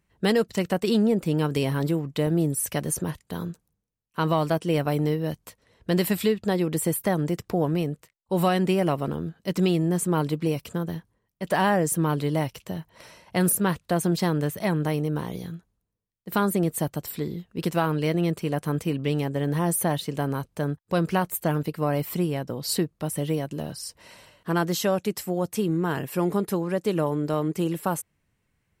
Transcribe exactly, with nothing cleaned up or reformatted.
men upptäckte att ingenting av det han gjorde minskade smärtan. Han valde att leva i nuet, men det förflutna gjorde sig ständigt påmint och var en del av honom, ett minne som aldrig bleknade, ett ärr som aldrig läkte, en smärta som kändes ända in i märgen. Det fanns inget sätt att fly, vilket var anledningen till att han tillbringade den här särskilda natten på en plats där han fick vara i fred och supa sig redlös. Han hade kört i två timmar från kontoret i London till fast